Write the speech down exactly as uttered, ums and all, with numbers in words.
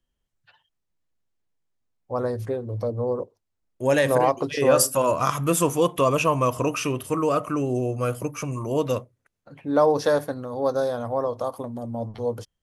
ولا يفرق له؟ طيب هو ولا لو يفرق له عاقل ايه يا شوية، اسطى؟ احبسه في اوضته يا باشا وما يخرجش، ويدخل له اكله وما يخرجش من الاوضه. لو شايف ان هو ده، يعني هو لو تأقلم مع الموضوع